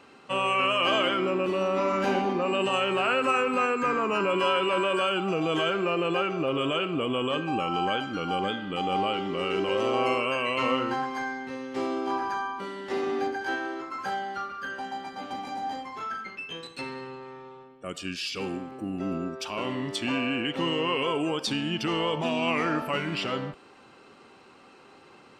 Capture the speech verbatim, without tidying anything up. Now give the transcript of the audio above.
打起手鼓，唱起歌，我骑着马儿翻山。